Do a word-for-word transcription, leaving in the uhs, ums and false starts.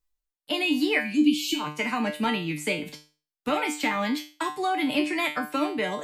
In a year, you'll be shocked at how much money you've saved. Bonus challenge, upload an internet or phone bill